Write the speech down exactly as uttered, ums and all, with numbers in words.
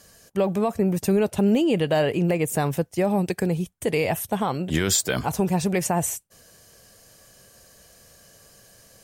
Bloggbevakningen blev tvungen att ta ner det där inlägget sen, för att jag har inte kunnat hitta det i efterhand. Just det. Att hon kanske blev så här